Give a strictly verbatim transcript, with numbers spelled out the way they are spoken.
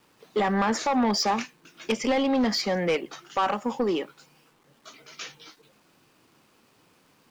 La más famosa es la eliminación del párrafo judío.